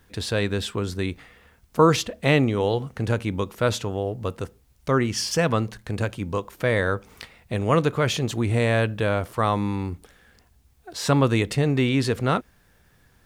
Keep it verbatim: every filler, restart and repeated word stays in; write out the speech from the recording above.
to say this was the first annual Kentucky Book Festival, but the thirty-seventh Kentucky Book Fair. And one of the questions we had uh, from some of the attendees, if not